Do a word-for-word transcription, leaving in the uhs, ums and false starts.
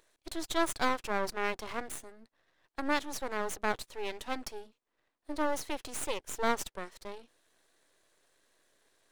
It was just after I was married to Hanson, and that was when I was about three and twenty, and I was fifty-six last birthday.